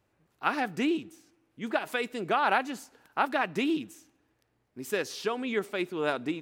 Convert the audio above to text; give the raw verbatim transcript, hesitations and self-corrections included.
I have deeds. You've got faith in God. I just, I've got deeds. And he says, show me your faith without deeds.